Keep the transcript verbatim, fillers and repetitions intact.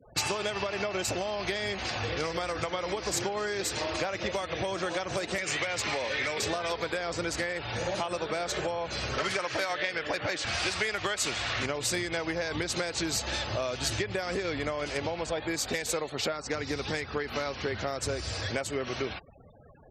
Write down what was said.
So letting everybody know that it's a long game. You know, no matter no matter what the score is, got to keep our composure and got to play Kansas basketball. You know, it's a lot of up and downs in this game, high-level basketball, and we got to play our game and play patient. Just being aggressive. You know, seeing that we had mismatches, uh, just getting downhill. You know, in, in moments like this, can't settle for shots. Got to get in the paint, create fouls, create contact, and that's what we're able to do.